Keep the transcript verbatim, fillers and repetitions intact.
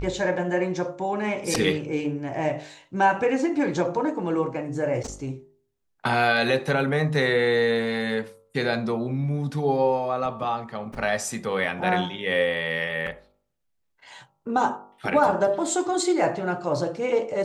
piacerebbe andare in Giappone e, Sì. e in, eh, ma per esempio il Giappone come lo organizzeresti? Eh, letteralmente chiedendo un mutuo alla banca, un prestito e andare lì Ah. e Ma fare tutto. guarda, posso consigliarti una cosa che eh,